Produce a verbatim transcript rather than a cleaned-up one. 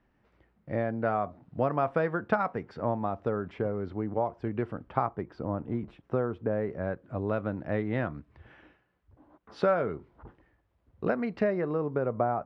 And uh, one of my favorite topics on my third show is we walk through different topics on each Thursday at eleven a m So let me tell you a little bit about